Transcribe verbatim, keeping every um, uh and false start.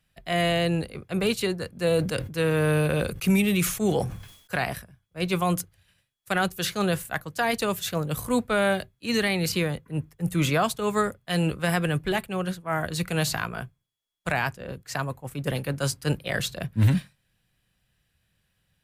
En een beetje de, de, de, de community feel krijgen. Weet je, want vanuit verschillende faculteiten of verschillende groepen, iedereen is hier enthousiast over. En we hebben een plek nodig waar ze kunnen samen praten, samen koffie drinken. Dat is ten eerste. Mm-hmm.